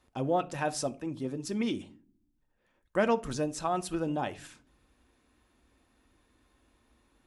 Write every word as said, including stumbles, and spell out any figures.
I want to have something given to me. Gretel presents Hans with a knife.